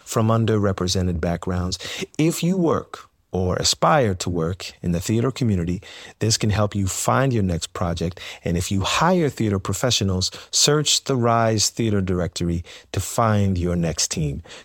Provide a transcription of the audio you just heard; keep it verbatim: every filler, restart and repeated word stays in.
from underrepresented backgrounds. If you work or aspire to work in the theater community, this can help you find your next project. And if you hire theater professionals, search the Rise Theater Directory to find your next team.